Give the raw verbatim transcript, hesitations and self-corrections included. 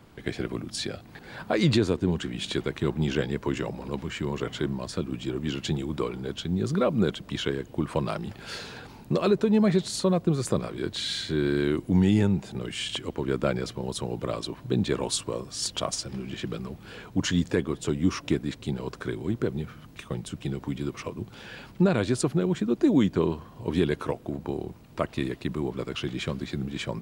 jakaś rewolucja. A idzie za tym oczywiście takie obniżenie poziomu, no bo siłą rzeczy masa ludzi robi rzeczy nieudolne, czy niezgrabne, czy pisze jak kulfonami. No ale to nie ma się co na tym zastanawiać. Umiejętność opowiadania z pomocą obrazów będzie rosła z czasem. Ludzie się będą uczyli tego, co już kiedyś kino odkryło i pewnie w końcu kino pójdzie do przodu. Na razie cofnęło się do tyłu i to o wiele kroków, bo takie, jakie było w latach sześćdziesiątych, siedemdziesiątych